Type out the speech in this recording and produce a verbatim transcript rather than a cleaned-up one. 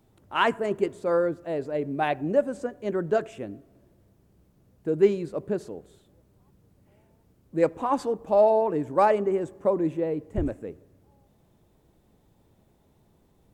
I think it serves as a magnificent introduction to these epistles. The Apostle Paul is writing to his protege, Timothy.